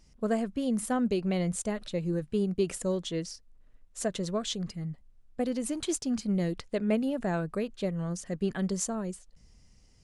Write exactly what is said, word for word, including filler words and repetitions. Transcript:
Well, there have been some big men in stature who have been big soldiers, such as Washington, but it is interesting to note that many of our great generals have been undersized.